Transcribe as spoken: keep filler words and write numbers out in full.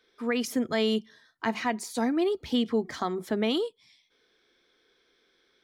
recently I've had so many people come for me